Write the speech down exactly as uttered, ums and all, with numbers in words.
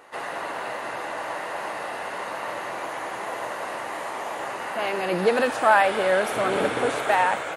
Okay, I'm going to give it a try here, so I'm going to push back.